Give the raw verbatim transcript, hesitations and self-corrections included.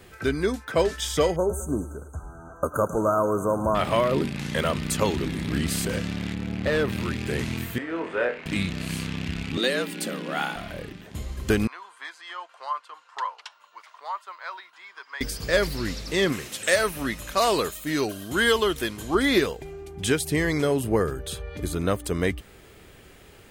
The new Coach Soho Sneaker. A couple hours on my Harley, and I'm totally reset. Everything feels at peace. Live to ride. The new Vizio Quantum Pro. With Quantum L E D that makes every image, every color feel realer than real. Just hearing those words is enough to make